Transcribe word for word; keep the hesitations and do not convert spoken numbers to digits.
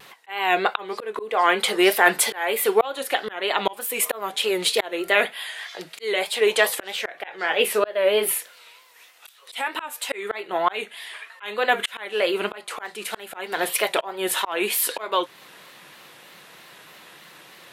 Um, and we're going to go down to the event today. So we're all just getting ready. I'm obviously still not changed yet either. I'm literally just finished getting ready. So it is ten past two right now. I'm going to try to leave in about twenty to twenty-five minutes to get to Anya's house. Or well...